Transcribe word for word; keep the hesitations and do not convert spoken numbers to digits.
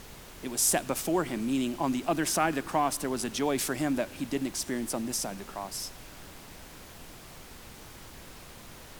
It was set before him, meaning on the other side of the cross, there was a joy for him that he didn't experience on this side of the cross.